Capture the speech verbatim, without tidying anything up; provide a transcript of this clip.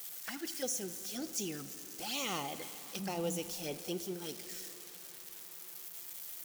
I would feel so guilty or bad if I was a kid, thinking like,